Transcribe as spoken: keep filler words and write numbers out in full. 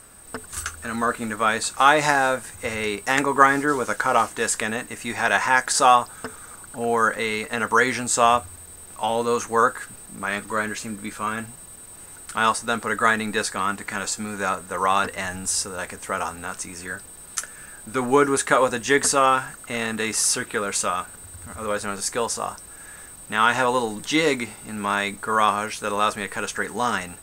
and a marking device. I have a angle grinder with a cutoff disc in it. If you had a hacksaw or a, an abrasion saw, all those work. My angle grinder seemed to be fine. I also then put a grinding disc on to kind of smooth out the rod ends so that I could thread on nuts easier. The wood was cut with a jigsaw and a circular saw, otherwise known as a skill saw. Now I have a little jig in my garage that allows me to cut a straight line.